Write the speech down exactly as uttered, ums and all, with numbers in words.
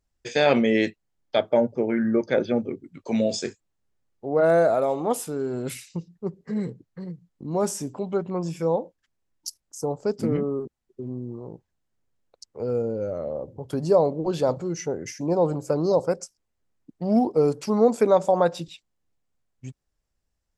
faire, mais t'as pas encore eu l'occasion de, de commencer? Ouais, alors moi, c'est moi, c'est complètement différent. C'est en fait, Mhm. euh, euh, euh, pour te dire, en gros, j'ai un peu, je, je suis né dans une famille, en fait, où euh, tout le monde fait de l'informatique.